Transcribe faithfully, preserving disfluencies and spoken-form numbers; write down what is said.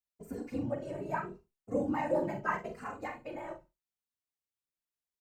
ซื้อพิมพ์วันนี้หรือยังรู้ไหมเรื่องนั้นกลายเป็นข่าวใหญ่ไปแล้ว